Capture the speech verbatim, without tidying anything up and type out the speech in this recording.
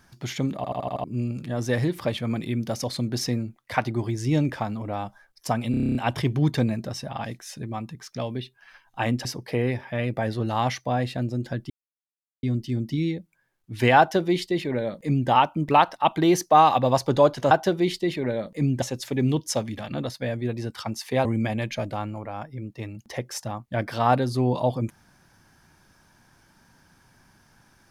Bestimmt, a hm, ja, sehr hilfreich, wenn man eben das auch so 'n bisschen kategorisieren kann oder sozusagen in Attribute nennt das ja AX-Semantics, glaube ich. Eins ist okay, hey, bei Solarspeichern sind halt die und die und die Werte wichtig oder im Datenblatt ablesbar, aber was bedeutet Werte wichtig oder im das jetzt für den Nutzer wieder, ne? Das wäre ja wieder diese Transfer-Manager dann oder eben den Texter. Ja, grade so auch im